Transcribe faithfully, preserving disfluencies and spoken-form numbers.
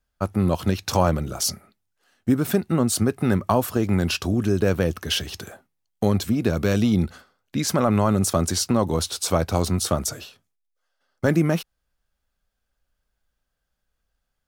hatten noch nicht träumen lassen. Wir befinden uns mitten im aufregenden Strudel der Weltgeschichte. Und wieder Berlin, diesmal am neunundzwanzigsten August zweitausendzwanzig. Wenn die Mächte